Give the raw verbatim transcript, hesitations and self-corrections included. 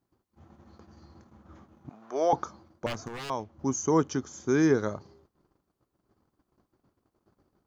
Бог послал кусочек сыра.